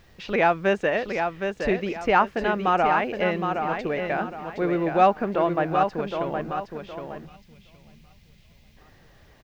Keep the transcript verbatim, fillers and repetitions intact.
Actually, our visit, our visit to the Te Awhina Marae in Motueka, where we were welcomed on by Matua Sean.